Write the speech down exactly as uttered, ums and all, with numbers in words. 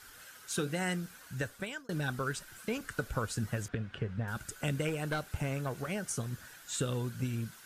So then the family members think the person has been kidnapped, and they end up paying a ransom so the